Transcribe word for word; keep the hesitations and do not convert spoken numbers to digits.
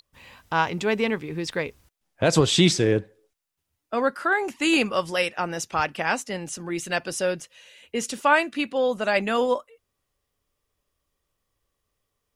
Uh, enjoyed the interview. He was great. That's what she said. A recurring theme of late on this podcast in some recent episodes is to find people that I know